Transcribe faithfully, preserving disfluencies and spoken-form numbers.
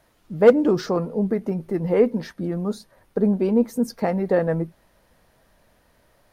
Wenn du schon unbedingt den Helden spielen musst, bring wenigstens keine deiner mit.